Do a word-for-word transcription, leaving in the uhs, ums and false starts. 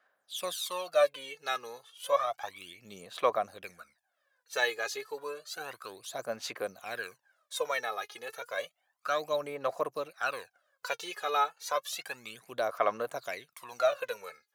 शस्यगागी नानु सहाभागिनि स्ल'गान होदोंमोन, जाय गासैखौबो सोहोरखौ साखोन-सिखोन आरो समायना लाखिनो थाखाय गाव गावनि नखरफोर आरो खाथि-खाला साब-सिखोननि हुदा खालामनो थाखाय थुलुंगा होदोंमोन।